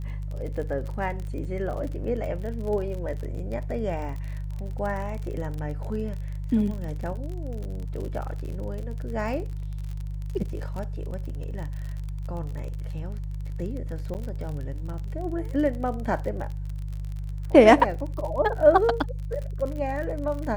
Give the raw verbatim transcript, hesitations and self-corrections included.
Từ từ khoan, chị xin lỗi, chị biết là em rất vui nhưng mà tự nhiên nhắc tới gà. Hôm qua chị làm bài khuya, xong ừ. gà trống chủ trọ chị nuôi nó cứ gáy. Chị khó chịu quá, chị nghĩ là con này khéo tí rồi tao xuống tao cho mày lên mâm. Thế không lên mâm thật đấy mà. Thế à? Gà có cổ. Ừ, con gà lên mâm thật.